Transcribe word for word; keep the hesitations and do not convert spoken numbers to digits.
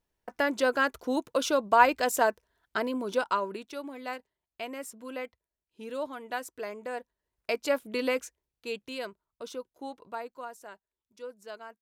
आतां जगांत खूब अश्यो बायक आसात आनी म्हज्यो आवडीच्यो म्हणल्यार NS bullet, Hero Honda Splendor, HF deluxe, KTM अश्यो खूब बायको आसा ज्यो जगांत